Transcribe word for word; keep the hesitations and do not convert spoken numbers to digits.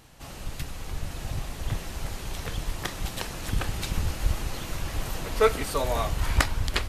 It took you so long.